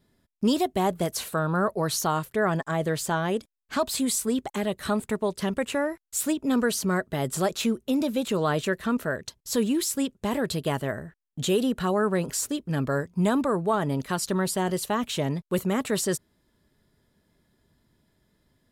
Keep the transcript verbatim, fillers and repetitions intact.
Need a bed that's firmer or softer on either side? Helps you sleep at a comfortable temperature? Sleep Number Smart Beds let you individualize your comfort, so you sleep better together. J D Power ranks Sleep Number number one in customer satisfaction with mattresses